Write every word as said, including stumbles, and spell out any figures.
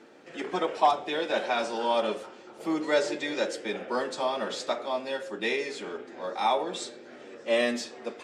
You put a pot there that has a lot of food residue that's been burnt on or stuck on there for days or, or hours, and the